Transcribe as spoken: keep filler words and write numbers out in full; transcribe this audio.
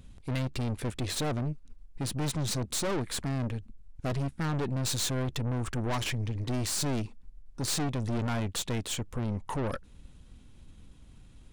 In eighteen fifty-seven, his business had so expanded that he found it necessary to move to Washington, D C, the seat of the United States Supreme Court.